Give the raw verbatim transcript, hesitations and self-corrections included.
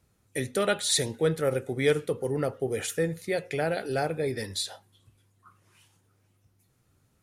El tórax se encuentra recubierto por una pubescencia clara, larga y densa.